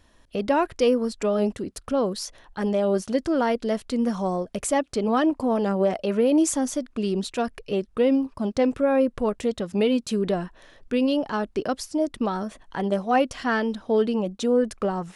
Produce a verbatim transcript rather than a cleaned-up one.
A dark day was drawing to its close, and there was little light left in the hall, except in one corner where a rainy sunset gleam struck a grim contemporary portrait of Mary Tudor, bringing out the obstinate mouth and the white hand holding a jeweled glove.